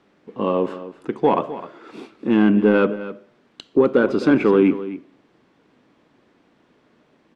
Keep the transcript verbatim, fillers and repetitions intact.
of the cloth. And uh, what that's essentially